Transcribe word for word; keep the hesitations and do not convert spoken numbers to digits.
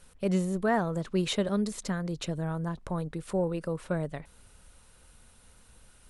It is as well that we should understand each other on that point before we go further.